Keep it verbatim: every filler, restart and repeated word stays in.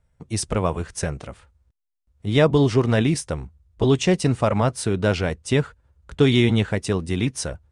из правовых центров. Я был журналистом, получать информацию даже от тех, кто ею не хотел делиться,